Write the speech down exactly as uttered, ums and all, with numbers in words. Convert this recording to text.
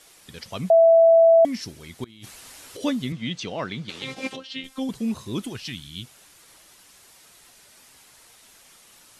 的传亲属违规，欢迎与九二零影音工作室沟通合作事宜。